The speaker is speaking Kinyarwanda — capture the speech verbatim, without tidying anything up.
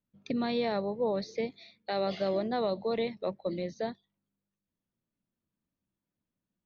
mitima yabo bose abagabo n abagore bakomeza